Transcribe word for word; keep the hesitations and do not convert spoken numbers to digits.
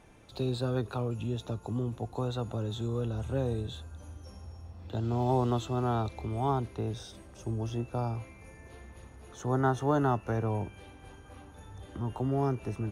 Ustedes saben, Karol G está como un poco desaparecido de las redes. Ya no, no suena como antes. Su música suena, suena, pero no como antes.